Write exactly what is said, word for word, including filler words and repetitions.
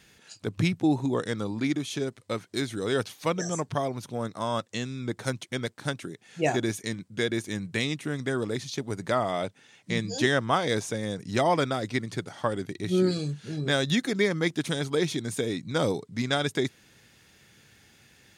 The people who are in the leadership of Israel, there are fundamental yes. problems going on in the country. In the country, yeah. that is in that is endangering their relationship with God. And mm-hmm. Jeremiah is saying, "Y'all are not getting to the heart of the issue." Mm-hmm. Now, you can then make the translation and say, "No, the United States."